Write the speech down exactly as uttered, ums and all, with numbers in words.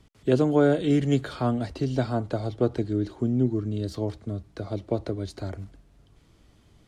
Ялангуяа Эрник хаан Атилла хаантай холбоотой гэвэл Хүннү гүрний язгууртнуудтай холбоотой болж таарна.